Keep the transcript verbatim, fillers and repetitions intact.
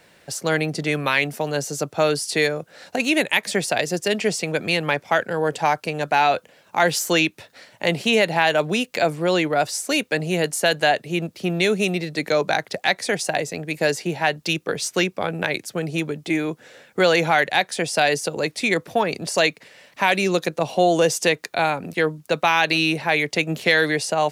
Just learning to do mindfulness as opposed to, like, even exercise. It's interesting, but me and my partner were talking about our sleep, and he had had a week of really rough sleep, and he had said that he he knew he needed to go back to exercising because he had deeper sleep on nights when he would do really hard exercise. So, like, to your point, it's like, how do you look at the holistic, um, your the body, how you're taking care of yourself,